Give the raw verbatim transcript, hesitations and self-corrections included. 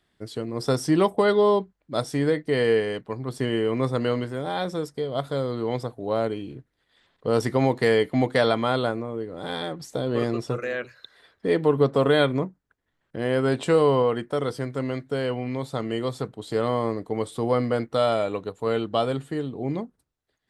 O sea, sí lo juego así de que, por ejemplo, si unos amigos me dicen, ah, ¿sabes qué? Baja, vamos a jugar y pues así como que, como que a la mala, ¿no? Digo, ah, pues está Por bien, o sea, cotorrear. sí, por cotorrear, ¿no? Eh, de hecho, ahorita recientemente unos amigos se pusieron, como estuvo en venta lo que fue el Battlefield uno.